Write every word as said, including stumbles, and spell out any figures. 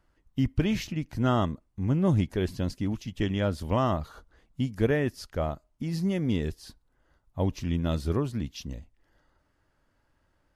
I prišli k nám mnohí kresťanskí učitelia z Vlách, i Grécka, i z Nemiec a učili nás rozlične.